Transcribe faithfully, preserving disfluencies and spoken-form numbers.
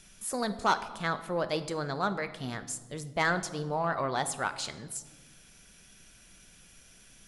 Muscle and pluck count for what they do in the lumber camps. There's bound to be more or less ructions.